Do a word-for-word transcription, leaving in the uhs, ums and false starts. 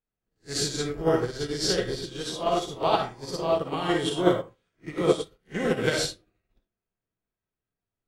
This is important. As they say, this is just about the body. It's about the mind as well. Because you're an investment.